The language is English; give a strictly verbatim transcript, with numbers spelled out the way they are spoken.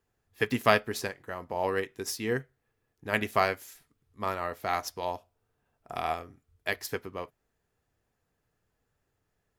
fifty-five percent ground ball rate this year, ninety-five mile an hour fastball, um, X F I P about